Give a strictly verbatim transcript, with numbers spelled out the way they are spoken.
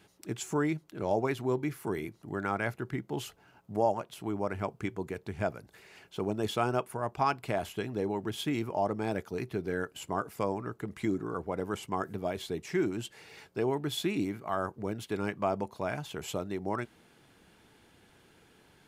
It's free. It always will be free. We're not after people's wallets. We want to help people get to heaven. So when they sign up for our podcasting, they will receive automatically to their smartphone or computer or whatever smart device they choose, they will receive our Wednesday night Bible class or Sunday morning